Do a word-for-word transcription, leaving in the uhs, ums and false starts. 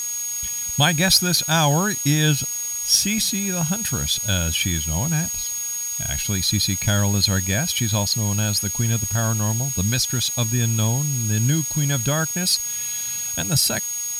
My guest this hour is Cece the Huntress, as she is known as. Actually, Cece Carroll is our guest. She's also known as the Queen of the Paranormal, the Mistress of the Unknown, the New Queen of Darkness, and the sec-